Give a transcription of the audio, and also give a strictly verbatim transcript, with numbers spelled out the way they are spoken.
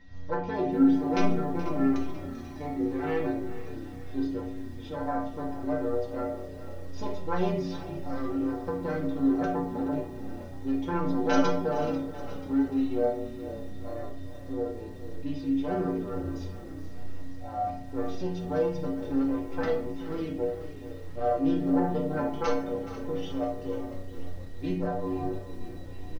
Okay, here's the weather. We're going to take it down and just to show how it's put together. It's got six blades uh, that are hooked onto an upper pulley. It turns a lower pulley where the, uh, uh, where the D C generator is. Uh, there are six blades hooked to it. I tried with three, but uh, need more, get more torque to push that uh, V-valve lead.